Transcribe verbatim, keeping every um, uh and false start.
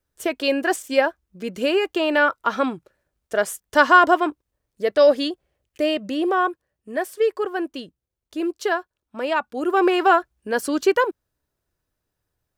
स्वास्थ्यकेन्द्रस्य विधेयकेन अहं त्रस्तः अभवम्, यतो हि ते बीमां न स्वीकुर्वन्ति, किं च मया पूर्वमेव न सूचितम्।